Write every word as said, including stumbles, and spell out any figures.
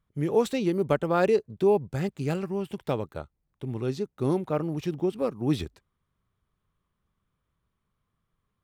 مےٚ اوس نہٕ ییمہِ بٹہٕ وارِ دۄہ بینک یلہٕ روزنُك توقع ، تہٕ ملٲزم کٲم کرُن وُچھِتھ گوس بہٕ رُوزِتھ ۔